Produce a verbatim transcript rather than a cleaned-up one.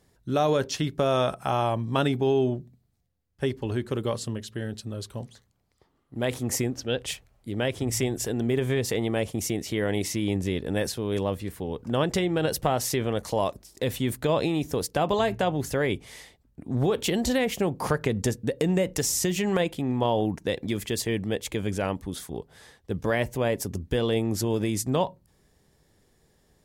lower, cheaper, um, money ball people who could have got some experience in those comps. Making sense, Mitch. You're making sense in the metaverse and you're making sense here on S E N Z, and that's what we love you for. nineteen minutes past seven o'clock. If you've got any thoughts, double eight, double three. Which international cricket, in that decision-making mould that you've just heard Mitch give examples for, the Brathwaites or the Billings or these not